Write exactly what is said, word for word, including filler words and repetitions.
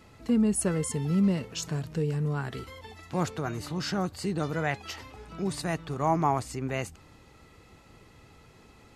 Teme sa veselnime štarto januari. Poštovani slušaoci, dobroveče. U svetu Roma, osim vesti